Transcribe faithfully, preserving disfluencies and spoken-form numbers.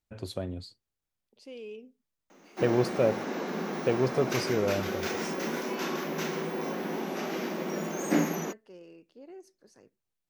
tus sueños. Sí, ¿Te gusta, te gusta tu ciudad entonces? sí, sí, sí, sí, sí, sí, sí, sí, es la que quieres, pues ahí